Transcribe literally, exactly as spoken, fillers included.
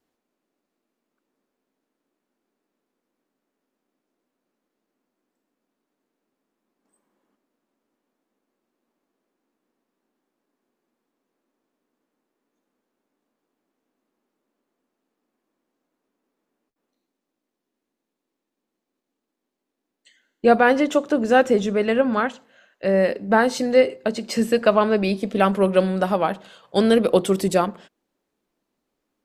Ya bence çok da güzel tecrübelerim var. Ee, ben şimdi açıkçası kafamda bir iki plan programım daha var. Onları bir oturtacağım.